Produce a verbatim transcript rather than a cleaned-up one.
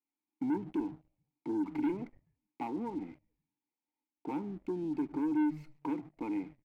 mutuo, pulcrior, pavone, quantum decoris corpore